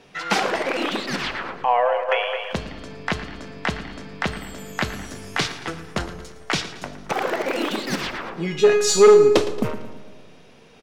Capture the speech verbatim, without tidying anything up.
New Jack Swing.